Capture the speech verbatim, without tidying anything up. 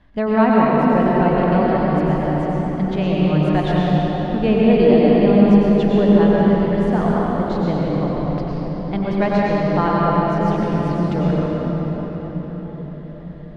Their rivalry was bred by the elder Spence and Jane more especially, who gave Lydia the feelings which would have been herself had she been involved, and was wretched at the thought of her sister's withdrawal.